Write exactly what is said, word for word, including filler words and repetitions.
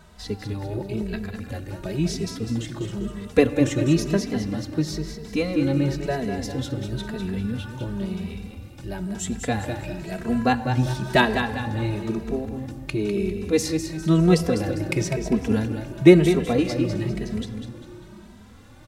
Se creó en la capital del país. Estos músicos son percusionistas y además pues tienen una mezcla de estos sonidos caribeños con eh, la música, la rumba digital, un grupo que pues nos muestra la riqueza cultural de nuestro país y la que hacemos.